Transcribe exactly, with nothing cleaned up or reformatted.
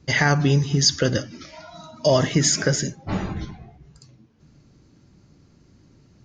may have been his brother, or his cousin.